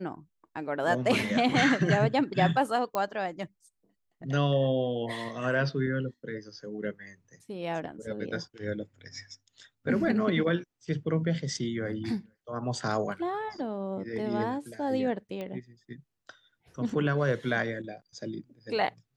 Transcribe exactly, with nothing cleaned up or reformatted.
no, acordate. Oh, ya, ya, ya han pasado cuatro años. No, ahora ha subido los precios seguramente. Sí, habrán Seguramente ha subido. subido los precios. Pero bueno, igual si es por un viajecillo ahí, tomamos agua, ¿no? Claro, Y de, te y de la vas a playa. Sí, divertir. sí, sí. Con full agua de playa la salida. Claro.